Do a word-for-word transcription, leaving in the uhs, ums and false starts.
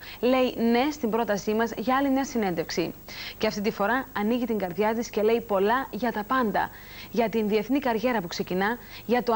λέει ναι στην πρότασή μας για άλλη μια συνέντευξη. Και αυτή τη φορά ανοίγει την καρδιά της και λέει πολλά για τα πάντα. Για την διεθνή καριέρα που ξεκινά, για το